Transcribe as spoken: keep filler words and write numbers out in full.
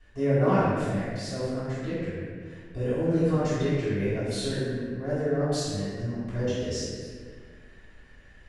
They are not, in fact, self-contradictory, but only contradictory of certain rather obstinate prejudices.